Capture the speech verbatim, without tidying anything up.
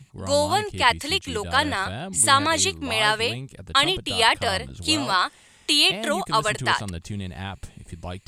Goan Catholic लोकांना सामाजिक मेळावे आणि टियाटर किंवा टिएट्रो आवडतात.